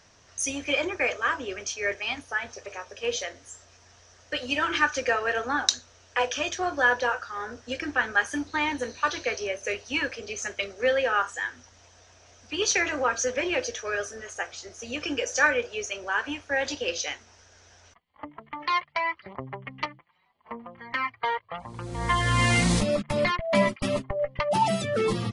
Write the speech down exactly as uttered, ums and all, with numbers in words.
so you could integrate LabVIEW into your advanced scientific applications. But you don't have to go it alone. At K twelve lab dot com, you can find lesson plans and project ideas so you can do something really awesome. Be sure to watch the video tutorials in this section so you can get started using LabVIEW for education.